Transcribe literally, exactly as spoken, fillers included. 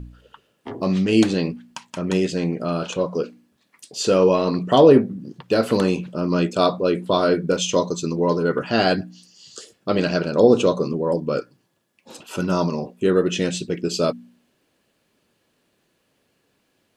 amazing, amazing uh, chocolate. So um, probably, definitely uh, my top like five best chocolates in the world I've ever had. I mean, I haven't had all the chocolate in the world, but phenomenal. If you ever have a chance to pick this up.